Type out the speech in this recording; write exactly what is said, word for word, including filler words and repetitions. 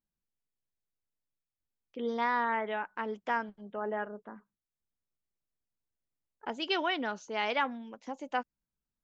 Claro, al tanto, alerta. Así que bueno, o sea, era, un- ya se está